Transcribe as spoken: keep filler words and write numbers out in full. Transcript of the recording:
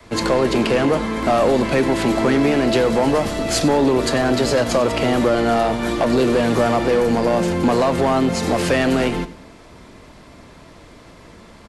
It's college in Canberra. Uh, all the people from Queanbeyan and Jerrabomberra, small little town just outside of Canberra, and uh, I've lived there and grown up there all my life. My loved ones, my family.